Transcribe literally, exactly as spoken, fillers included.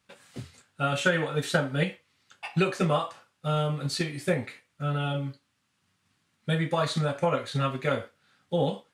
Uh, I'll show you what they've sent me. Look them up um, and see what you think. And um, maybe buy some of their products and have a go. Or